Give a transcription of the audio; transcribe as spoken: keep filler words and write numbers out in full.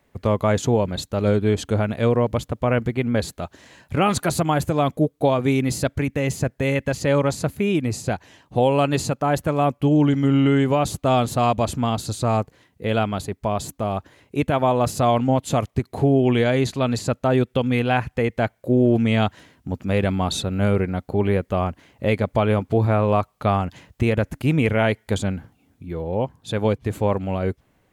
Tuo kai Suomesta, löytyisiköhän Euroopasta parempikin mesta. Ranskassa maistellaan kukkoa viinissä, Briteissä teetä seurassa fiinissä. Hollannissa taistellaan tuulimyllyi vastaan, Saapasmaassa saat elämäsi pastaa. Itävallassa on Mozartti kuulia, Islannissa tajuttomia lähteitä kuumia. Mut meidän maassa nöyrinä kuljetaan, eikä paljon puhellakaan. Tiedät Kimi Räikkösen? Joo, se voitti Formula yksi.